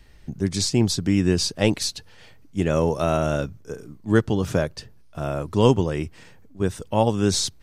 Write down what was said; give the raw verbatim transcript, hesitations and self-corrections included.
There just seems to be this angst, you know, uh, ripple effect uh, globally with all this